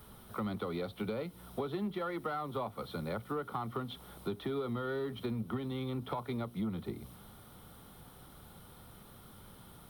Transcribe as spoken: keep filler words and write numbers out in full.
Sacramento yesterday was in Jerry Brown's office, and after a conference, the two emerged and grinning and talking up unity.